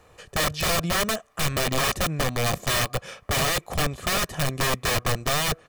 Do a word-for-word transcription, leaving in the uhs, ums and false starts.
در جریان عملیات ناموفق برای کنترل تنگه داربندر